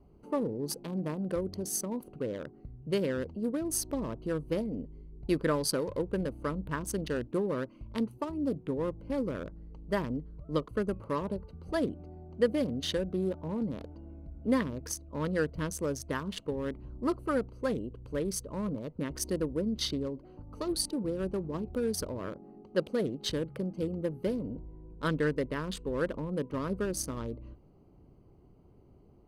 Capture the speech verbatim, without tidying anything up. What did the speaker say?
Tools, and then go to Software. There, you will spot your V I N. You could also open the front passenger door and find the door pillar. Then, look for the product plate. The V I N should be on it. Next, on your Tesla's dashboard, look for a plate placed on it next to the windshield, close to where the wipers are. The plate should contain the V I N. Under the dashboard on the driver's side,